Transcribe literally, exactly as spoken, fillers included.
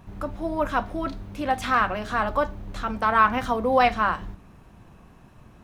ก็พูดค่ะพูดทีละฉากเลยค่ะแล้วก็ทำตารางให้เขาด้วยค่ะ